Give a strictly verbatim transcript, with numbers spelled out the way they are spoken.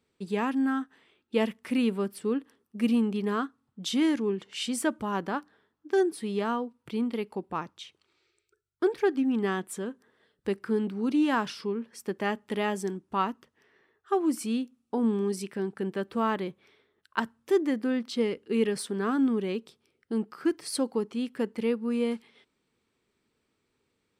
iarna, iar crivățul, grindina, gerul și zăpada dănțuiau printre copaci. Într-o dimineață, pe când uriașul stătea treaz în pat, auzi o muzică încântătoare, atât de dulce îi răsuna în urechi, încât socoti că trebuie